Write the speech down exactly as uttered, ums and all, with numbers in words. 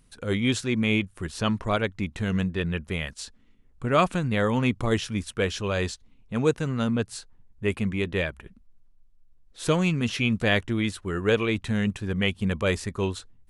are usually made for some product determined in advance, but often they are only partially specialized, and within limits they can be adapted. Sewing machine factories were readily turned to the making of bicycles,